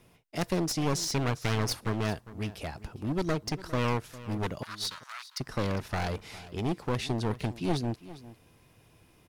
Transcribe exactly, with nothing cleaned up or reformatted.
F M C S semifinals format recap. We would like to clarify. We would also like to clarify any questions or confusion